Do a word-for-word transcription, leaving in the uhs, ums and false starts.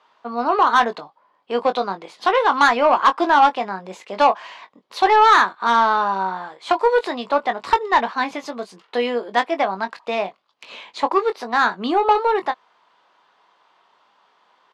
ものもあるということなんです。それがまあ要は悪なわけなんですけど、それはあ植物にとっての単なる排泄物というだけではなくて、植物が身を守るため